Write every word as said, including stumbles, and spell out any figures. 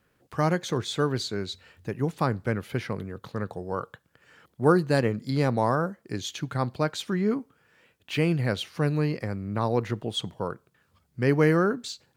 products or services that you'll find beneficial in your clinical work. Worried that an E M R is too complex for you? Jane has friendly and knowledgeable support. Mayway Herbs